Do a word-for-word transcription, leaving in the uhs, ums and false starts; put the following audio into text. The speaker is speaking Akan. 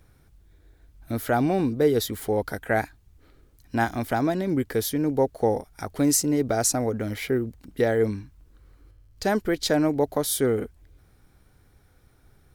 Mframa mu bɛyɛ sufo kakra. Na mframa no mmirikasu no bɔkɔ akwansi ne baasa wɔ dɔnhwer biara mu. Temperature no bɔkɔ soro